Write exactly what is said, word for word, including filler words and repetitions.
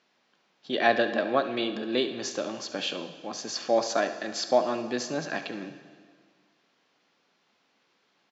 He added that what made the late Mister Ng special was his foresight and spot on business acumen